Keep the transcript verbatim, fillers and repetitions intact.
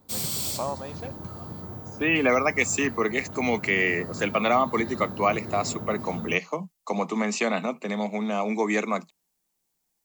preocupado, me dice. Sí, la verdad que sí, porque es como que, o sea, el panorama político actual está súper complejo. Como tú mencionas, ¿no? Tenemos una, un gobierno